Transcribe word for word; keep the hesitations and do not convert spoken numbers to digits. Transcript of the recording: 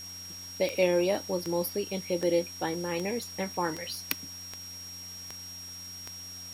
The area was mostly inhabited by miners and farmers.